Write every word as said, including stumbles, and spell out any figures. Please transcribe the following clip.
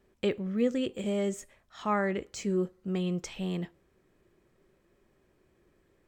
it really is hard to maintain.